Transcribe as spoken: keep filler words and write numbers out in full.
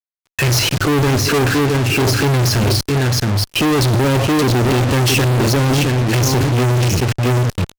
As he couldn't still feel his innocence, innocence, he was brought to the attention, presumption, as of unity.